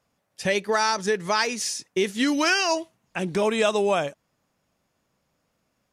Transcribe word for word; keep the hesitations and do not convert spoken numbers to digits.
Take Rob's advice, if you will. And go the other way.